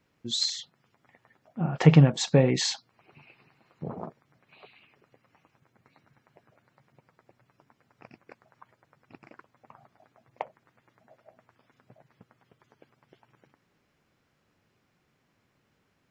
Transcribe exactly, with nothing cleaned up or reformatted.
uh, taking up space.